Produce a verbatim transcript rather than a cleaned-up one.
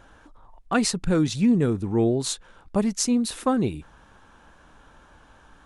I suppose you know the rules, but it seems funny.